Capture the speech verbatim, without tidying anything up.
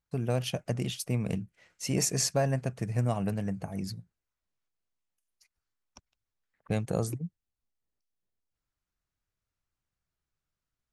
اللي هو الشقة دي اتش تي ام ال. سي اس اس بقى اللي انت بتدهنه على اللون اللي انت عايزه. فهمت قصدي؟